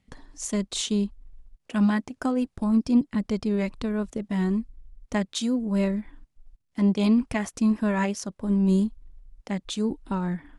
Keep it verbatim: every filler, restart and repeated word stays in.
said she, dramatically pointing at the director of the band, that you were, and then casting her eyes upon me, that you are.